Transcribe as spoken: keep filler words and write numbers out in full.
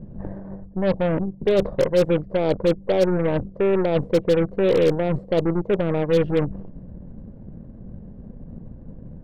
Mais pour d'autres résultats peuvent alimenter l'insécurité et l'instabilité dans la région.